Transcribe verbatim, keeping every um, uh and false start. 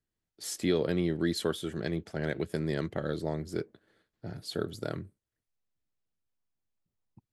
steal any resources from any planet within the Empire as long as it uh, serves them.